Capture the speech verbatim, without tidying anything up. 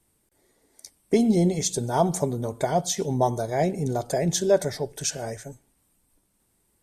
Pinyin is de naam van de notatie om mandarijn in Latijnse letters op te schrijven.